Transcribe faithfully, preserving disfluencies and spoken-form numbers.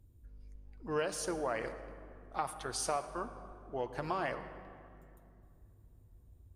Rest a while. After supper, walk a mile.